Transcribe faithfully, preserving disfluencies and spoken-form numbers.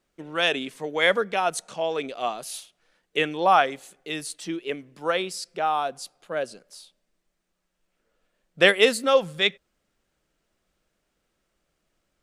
ready for wherever God's calling us in life is to embrace God's presence. There is no victory